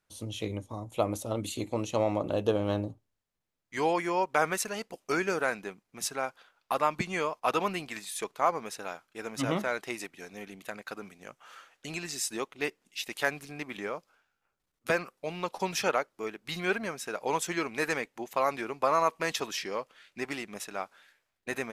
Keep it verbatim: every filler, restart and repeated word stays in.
şeyini falan filan. Mesela hani bir şey konuşamaman, edememeni. Yo yo, ben mesela hep öyle öğrendim. Mesela adam biniyor. Adamın da İngilizcesi yok, tamam mı mesela? Ya da Hı mesela bir hı. tane teyze biliyor. Ne bileyim, bir tane kadın biniyor. İngilizcesi de yok. Le, işte kendi dilini biliyor. Ben onunla konuşarak böyle bilmiyorum ya, mesela ona söylüyorum ne demek bu falan diyorum. Bana anlatmaya çalışıyor. Ne bileyim mesela, ne demek